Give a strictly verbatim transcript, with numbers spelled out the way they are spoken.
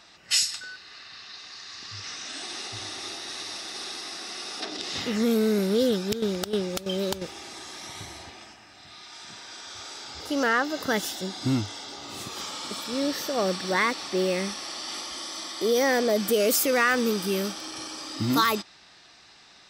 Team, I have a question. Hmm. If you saw a black bear and a deer surrounding you, mm-hmm. by